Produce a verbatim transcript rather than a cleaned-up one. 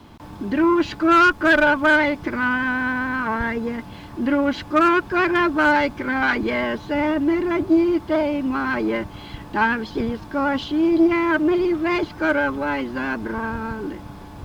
Дружко, каравай крає, дружко, каравай крає, семеро дітей має, та всі з кошенями весь каравай забрали.